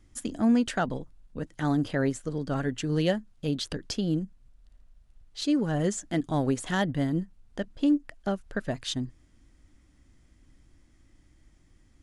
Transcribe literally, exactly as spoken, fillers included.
The only trouble with Ellen Carey's little daughter Julia, age thirteen, she was, and always had been, the pink of perfection.